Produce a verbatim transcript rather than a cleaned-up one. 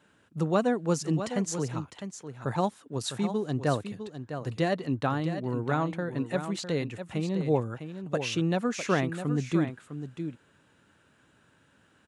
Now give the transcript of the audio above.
The weather was, the intensely, weather was hot. intensely hot. Her health was her feeble, health and, was delicate. feeble and delicate. The dead and dying dead were and around her in every stage of pain and horror, but she never shrank from the duty.